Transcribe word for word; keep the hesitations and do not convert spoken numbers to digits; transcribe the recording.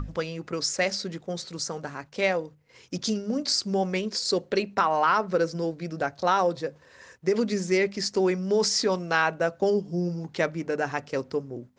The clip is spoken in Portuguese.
acompanhei o processo de construção da Raquel e que em muitos momentos soprei palavras no ouvido da Cláudia, devo dizer que estou emocionada com o rumo que a vida da Raquel tomou.